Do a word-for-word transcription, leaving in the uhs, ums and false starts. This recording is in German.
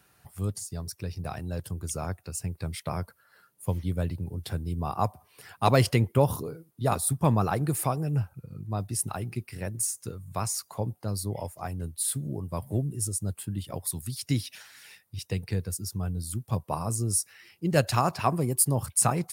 wird. Sie haben es gleich in der Einleitung gesagt, das hängt dann stark vom jeweiligen Unternehmer ab. Aber ich denke doch, äh, ja, super mal eingefangen, äh, mal ein bisschen eingegrenzt, äh, was kommt da so auf einen zu und warum ist es natürlich auch so wichtig. Ich denke, das ist mal eine super Basis. In der Tat haben wir jetzt noch Zeit